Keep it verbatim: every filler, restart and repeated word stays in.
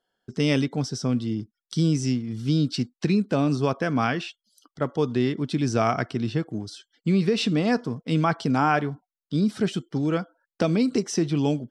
Você tem ali concessão de quinze, vinte, trinta anos ou até mais para poder utilizar aqueles recursos. E o investimento em maquinário, em infraestrutura, também tem que ser de longo